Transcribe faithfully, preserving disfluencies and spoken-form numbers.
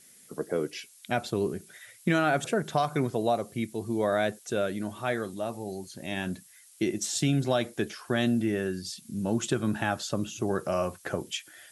of a coach. Absolutely. You know, I've started talking with a lot of people who are at, uh, you know, higher levels, and it seems like the trend is most of them have some sort of coach.